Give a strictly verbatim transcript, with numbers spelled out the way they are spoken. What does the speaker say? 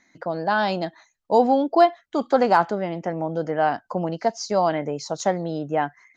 online, ovunque, tutto legato ovviamente al mondo della comunicazione, dei social media